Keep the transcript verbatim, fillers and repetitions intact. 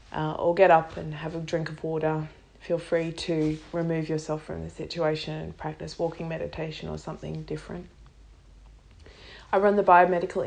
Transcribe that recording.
uh, or get up and have a drink of water, feel free to remove yourself from the situation and practice walking meditation or something different. I run the Biomedical